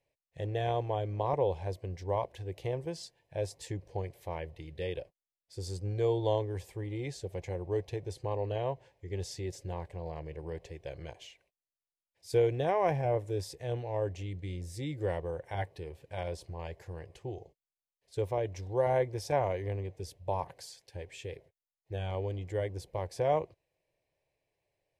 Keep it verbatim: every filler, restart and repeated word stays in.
And now my model has been dropped to the canvas as two point five D data. So this is no longer three D, so if I try to rotate this model now, you're going to see it's not going to allow me to rotate that mesh. So now I have this M R G B Z grabber active as my current tool. So if I drag this out, you're going to get this box type shape. Now when you drag this box out,